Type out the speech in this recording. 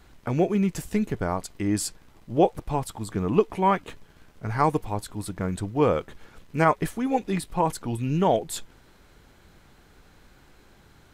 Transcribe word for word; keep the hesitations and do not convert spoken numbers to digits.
And what we need to think about is what the particle is going to look like and how the particles are going to work. Now, if we want these particles not